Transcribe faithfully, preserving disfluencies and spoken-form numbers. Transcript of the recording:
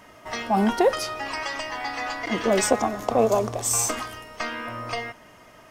point it and place it on a tray like this.